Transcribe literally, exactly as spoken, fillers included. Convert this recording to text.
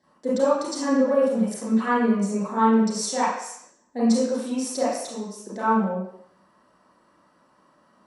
The doctor turned away from his companions in crime and distress and took a few steps towards the gun wall.